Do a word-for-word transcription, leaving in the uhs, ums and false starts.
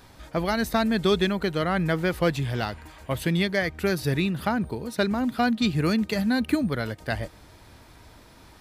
अफगानिस्तान में दो दिनों के दौरान नब्बे फौजी हलाक। और सुनिएगा एक्ट्रेस ज़रीन खान को सलमान खान की हीरोइन कहना क्यों बुरा लगता है।